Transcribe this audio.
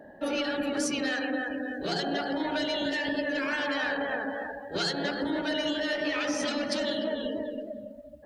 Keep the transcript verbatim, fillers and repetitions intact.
في أنفسنا وأن نقوم لله تعالى وأن نقوم لله عز وجل